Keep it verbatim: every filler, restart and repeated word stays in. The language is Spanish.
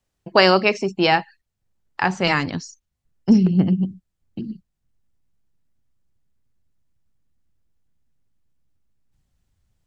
juego que existía hace años.